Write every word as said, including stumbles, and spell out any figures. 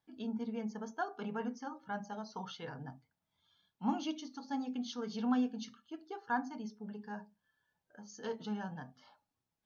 интервенция басталып, революциялық Францияға соғыс жарияланады. мың жеті жүз тоқсан екінші жылы жиырма екінші қыркүйекте Франция республика жарияланады.